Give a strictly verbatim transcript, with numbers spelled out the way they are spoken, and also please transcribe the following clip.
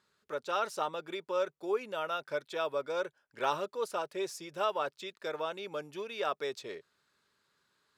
પ્રચાર સામગ્રી પર કોઈ નાણાં ખર્ચ્યા વગર ગ્રાહકો સાથે સીધા વાતચીત કરવાની મંજૂરી આપે છે.